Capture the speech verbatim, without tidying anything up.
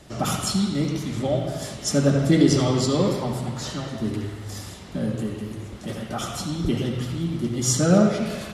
parties, mais qui vont s'adapter les uns aux autres en fonction des, euh, des, des réparties, des répliques, des messages.